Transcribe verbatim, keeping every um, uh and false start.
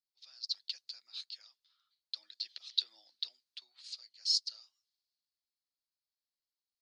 Province de Catamarca, dans le département d'Antofagasta.